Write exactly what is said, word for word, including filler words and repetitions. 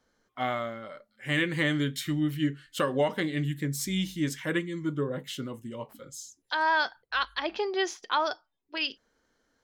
uh, hand in hand, the two of you start walking, and you can see he is heading in the direction of the office. Uh, I can just, I'll, wait,